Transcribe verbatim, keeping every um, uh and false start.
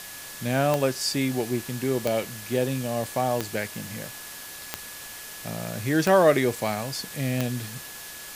Now let's see what we can do about getting our files back in here. Uh, here's our audio files, and